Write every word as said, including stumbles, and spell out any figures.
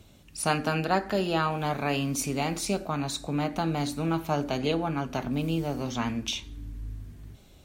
S'entendrà que hi ha una reincidència quan es cometa més d'una falta lleu en el termini de dos anys.